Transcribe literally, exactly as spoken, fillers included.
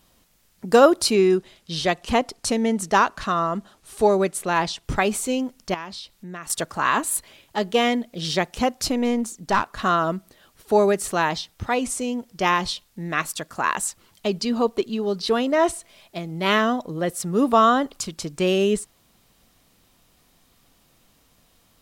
Go to jacquettetimmons.com forward slash pricing dash masterclass. Again, jacquettetimmons.com forward slash pricing dash masterclass. I do hope that you will join us. And now let's move on to today's